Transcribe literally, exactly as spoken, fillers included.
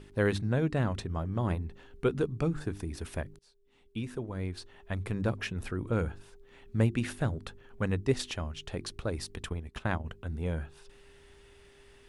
There is no doubt in my mind but that both of these effects, ether waves and conduction through Earth, may be felt when a discharge takes place between a cloud and the Earth.